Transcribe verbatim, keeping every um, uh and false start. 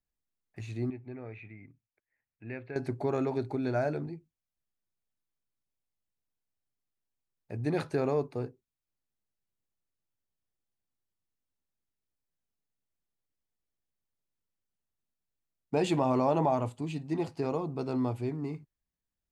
عشرين اتنين وعشرين، اللي هي بتاعت الكرة لغة كل العالم دي. اديني اختيارات طيب. ماشي، ما هو لو انا ما عرفتوش اديني اختيارات بدل ما فهمني.